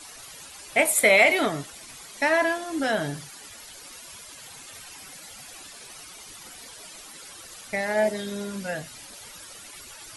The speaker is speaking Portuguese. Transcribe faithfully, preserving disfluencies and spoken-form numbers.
É sério? Caramba! Caramba!